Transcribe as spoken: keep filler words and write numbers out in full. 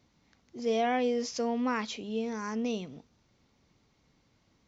There is so much in a name.